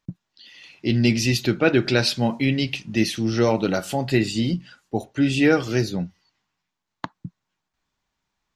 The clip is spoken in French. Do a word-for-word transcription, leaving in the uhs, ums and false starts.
Il n'existe pas de classement unique des sous-genres de la fantasy pour plusieurs raisons.